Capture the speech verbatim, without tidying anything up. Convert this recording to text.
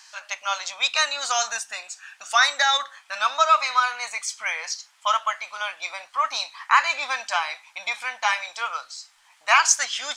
technology. We can use all these things to find out the number of mRNAs expressed for a particular given protein at a given time in different time intervals. That's the huge